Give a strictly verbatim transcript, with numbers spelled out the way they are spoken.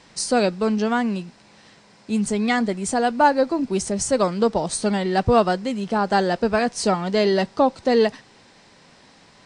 Storia Bongiovanni, insegnante di Salabar, conquista il secondo posto nella prova dedicata alla preparazione del cocktail